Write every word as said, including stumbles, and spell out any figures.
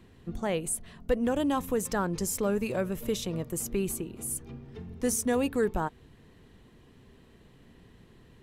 in place, but not enough was done to slow the overfishing of the species. The snowy grouper